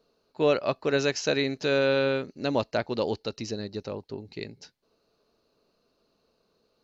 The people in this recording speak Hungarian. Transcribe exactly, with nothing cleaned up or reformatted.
akkor, akkor ezek szerint nem adták oda ott a tizenegyet autónként.